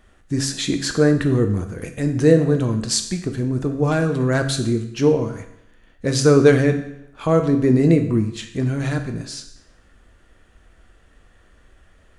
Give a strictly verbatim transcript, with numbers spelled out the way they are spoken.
This she exclaimed to her mother, and then went on to speak of him with a wild rhapsody of joy, as though there had hardly been any breach in her happiness.